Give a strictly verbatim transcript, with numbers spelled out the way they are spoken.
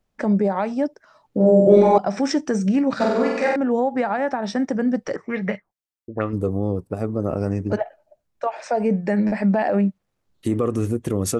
كان بيعيط، وما وقفوش التسجيل وخلوه يكمل وهو بيعيط علشان تبان بالتأثير ده. جامدة موت، بحب أنا الأغاني دي. ولا تحفة جدا، بحبها قوي. في برضه تتر مسلسل